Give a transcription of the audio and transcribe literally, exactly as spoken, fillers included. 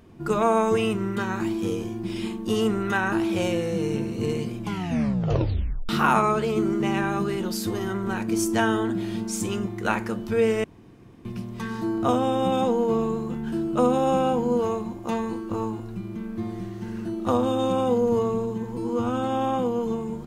Go in my head, in my head. Holding now, it'll swim like a stone, sink like a brick. Oh, oh, oh, oh, oh, oh, oh.